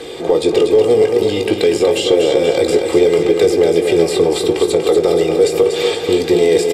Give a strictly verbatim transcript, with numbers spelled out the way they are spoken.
w układzie drogowym i tutaj zawsze egzekwujemy, by te zmiany finansował w stu procentach dany inwestor. Nigdy nie jest